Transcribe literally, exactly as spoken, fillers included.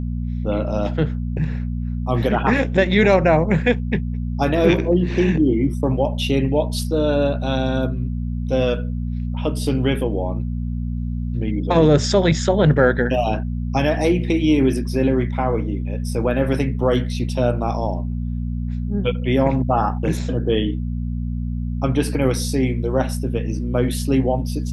that uh, I'm going to have that you don't know. I know A P U from watching. What's the um, the Hudson River one movie? Oh, the Sully Sullenberger. Yeah, I know A P U is auxiliary power unit. So when everything breaks, you turn that on. But beyond that, there's going to be. I'm just going to assume the rest of it is mostly once it's